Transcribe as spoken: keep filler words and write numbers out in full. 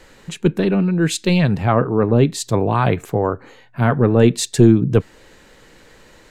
but they don't understand how it relates to life or how it relates to the